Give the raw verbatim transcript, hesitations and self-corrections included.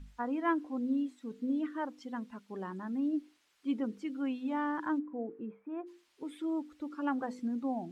आरि रांख'नि सुतनि हार थिरांथाखौ लानानै दिदोमथि गैयैआ आंखौ एसे उसु खुथु खालामगासिनो दं।